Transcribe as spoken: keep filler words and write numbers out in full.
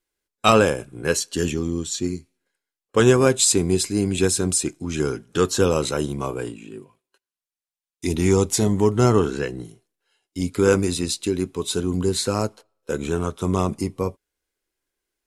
Ale nestěžuju si, poněvadž si myslím, že jsem si užil docela zajímavý život. Idiot jsem od narození. í kvé mi zjistili pod sedmdesát, takže na to mám i pap.